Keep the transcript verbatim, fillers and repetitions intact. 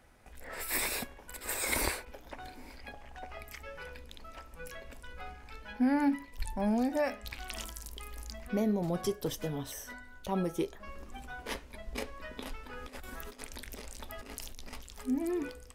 うん、おいしい。麺ももちっとしてます。タムジ。うん。